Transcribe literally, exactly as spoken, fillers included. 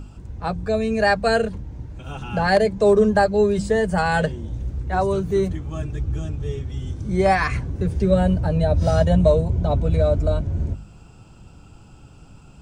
Upcoming wrapper direct तोडून टाकू विषय झाड. क्या बोलते या फिफ्टी वन आणि आपला आर्यन भाऊ दापोली गावातला.